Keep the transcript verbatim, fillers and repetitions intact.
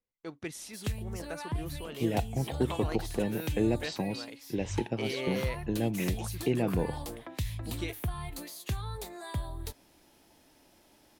eu preciso comentar sobre Eu Sou a Il Lenda. a entre autres Falar pour isso thème da- da l'absence, personagem la séparation, É, l'amour esse et la filme, mort. porque